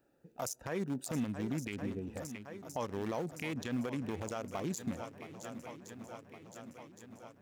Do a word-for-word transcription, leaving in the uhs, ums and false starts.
अस्थायी रूप से मंजूरी दे दी गई है और रोल आउट के जनवरी दो हज़ार बाईस में